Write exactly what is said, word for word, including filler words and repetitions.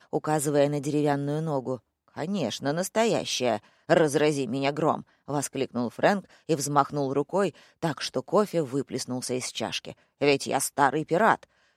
указывая на деревянную ногу. «Конечно, настоящая! Разрази меня гром!» — воскликнул Фрэнк и взмахнул рукой так, что кофе выплеснулся из чашки. «Ведь я старый пират!